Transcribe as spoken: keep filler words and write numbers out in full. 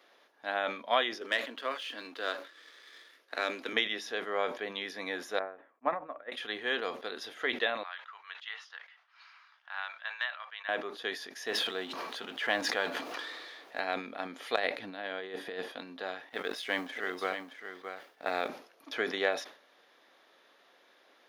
Um, I use a Macintosh, and uh, um, the media server I've been using is uh, one I've not actually heard of, but it's a free download called Majestic. Um, and that I've been able to successfully sort of transcode um, um, FLAC and A I F F and uh, have it stream through uh, through uh, uh, through the uh,